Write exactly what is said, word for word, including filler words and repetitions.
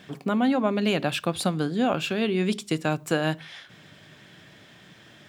När man jobbar med ledarskap som vi gör så är det ju viktigt att